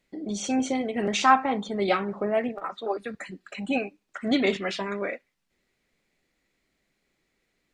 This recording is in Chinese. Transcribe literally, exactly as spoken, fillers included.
你新鲜，你可能杀半天的羊，你回来立马做，就肯肯定肯定没什么膻味。